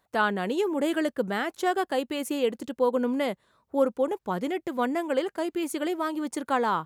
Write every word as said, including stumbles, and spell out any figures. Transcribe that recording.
தான் அணியும் உடைகளுக்கு மேட்சாக கைபேசியை எடுத்துட்டு போகணும்னு ஒரு பொண்ணு பதினெட்டு வண்ணங்களில் கைபேசிகளை வாங்கி வச்சிருக்காளா?